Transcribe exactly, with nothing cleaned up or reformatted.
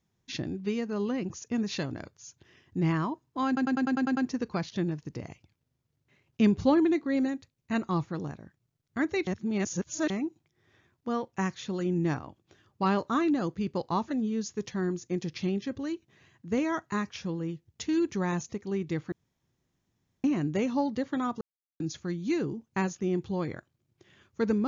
via the links in the show notes. Now, on, on, on, on to the question of the day. Employment agreement and offer letter. Aren't they the same? Well, actually, no. While I know people often use the terms interchangeably, they are actually two drastically different, and they hold different obligations for you as the employer. For the most